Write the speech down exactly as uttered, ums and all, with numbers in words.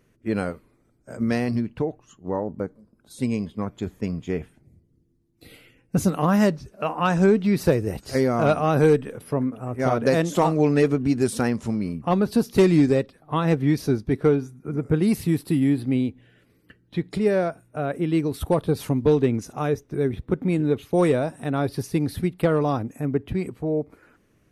you know, a man who talks well, but singing's not your thing, Jeff. Listen, I had, I heard you say that. Yeah. Uh, I heard from outside. Yeah, that and song I, will never be the same for me. I must just tell you that I have uses because the police used to use me to clear uh, illegal squatters from buildings. I used to, they put me in the foyer and I used to sing Sweet Caroline. And between for